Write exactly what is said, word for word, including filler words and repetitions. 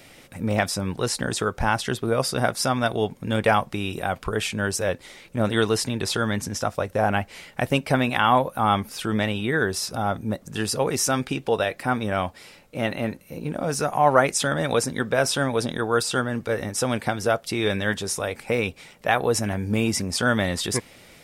We may have some listeners who are pastors, but we also have some that will no doubt be uh, parishioners that, you know, you're listening to sermons and stuff like that. And I, I think coming out um, through many years, uh, there's always some people that come, you know, and, and you know, it was an all right sermon. It wasn't your best sermon. It wasn't your worst sermon. But and someone comes up to you and they're just like, hey, that was an amazing sermon. It's just